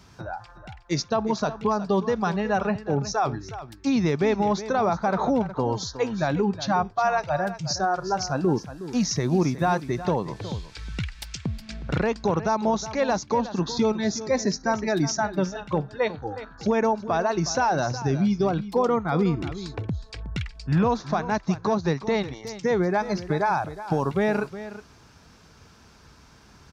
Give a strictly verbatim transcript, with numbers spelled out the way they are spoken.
Estamos actuando de manera responsable y debemos trabajar juntos en la lucha para garantizar la salud y seguridad de todos. Recordamos que las construcciones que se están realizando en el complejo fueron paralizadas debido al coronavirus. Los fanáticos del tenis deberán esperar por ver